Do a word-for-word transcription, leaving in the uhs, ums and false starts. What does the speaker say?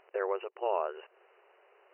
There was a pause.